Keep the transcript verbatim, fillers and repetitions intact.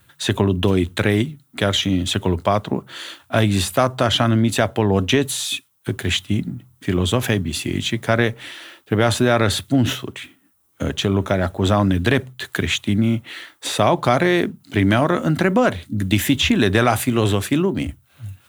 secolul doi trei, chiar și în secolul patru, a existat așa numiți apologeți creștini, filozofi ai bisericii, care trebuia să dea răspunsuri celor care acuzau nedrept creștinii sau care primeau întrebări dificile de la filozofii lumii.